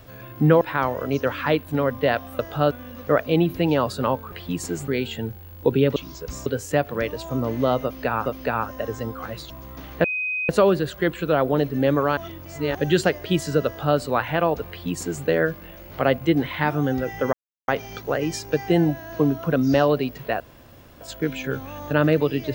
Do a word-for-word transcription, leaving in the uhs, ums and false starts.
nor power, neither height nor depth, the puzzle, nor anything else in all pieces of creation will be able to, Jesus, to separate us from the love of God, of God that is in Christ. That's always a scripture that I wanted to memorize. Yeah, but just like pieces of the puzzle, I had all the pieces there, but I didn't have them in the, the right place. But then when we put a melody to that scripture, then I'm able to just